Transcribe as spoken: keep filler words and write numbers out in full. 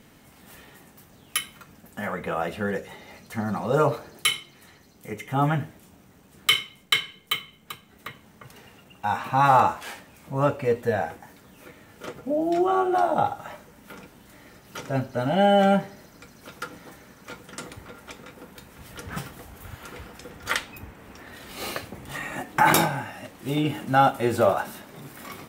There we go. I heard it turn a little. It's coming. Aha! Look at that. Voila! Dun, dun, dun. The nut is off.